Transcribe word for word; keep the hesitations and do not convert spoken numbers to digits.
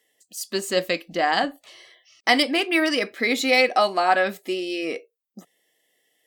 specific death. And it made me really appreciate a lot of the